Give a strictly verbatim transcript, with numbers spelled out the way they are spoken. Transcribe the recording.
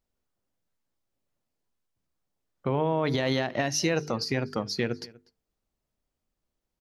Oh, ya, ya, es cierto, cierto, cierto.